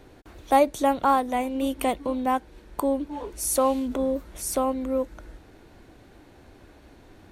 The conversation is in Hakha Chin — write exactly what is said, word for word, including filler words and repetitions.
Laitlang ah Laimi kan umnak kum sawmbu sawmruk.